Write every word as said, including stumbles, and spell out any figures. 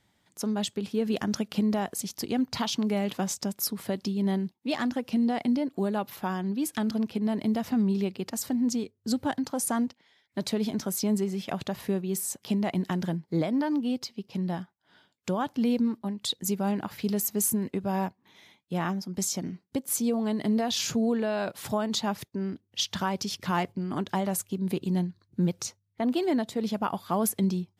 Zum Beispiel hier, wie andere Kinder sich zu ihrem Taschengeld was dazu verdienen, wie andere Kinder in den Urlaub fahren, wie es anderen Kindern in der Familie geht. Das finden sie super interessant. Natürlich interessieren sie sich auch dafür, wie es Kinder in anderen Ländern geht, wie Kinder dort leben, und sie wollen auch vieles wissen über, ja, so ein bisschen Beziehungen in der Schule, Freundschaften, Streitigkeiten, und all das geben wir ihnen mit. Dann gehen wir natürlich aber auch raus in die